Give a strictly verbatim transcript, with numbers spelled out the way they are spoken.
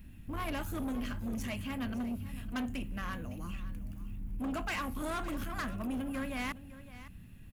ไม่แล้วคือมึงมึงใช้แค่นั้นมันมันติดนานหรอวะมึงก็ไปเอาเพิ่มมึงข้างหลังก็มีตั้งเยอะแยะ